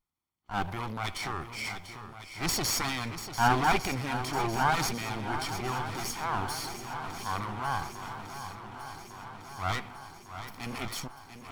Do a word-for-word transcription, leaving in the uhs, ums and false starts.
I'll build my church. This is saying, I liken him to a wise man which built his house on a rock. Right? And it's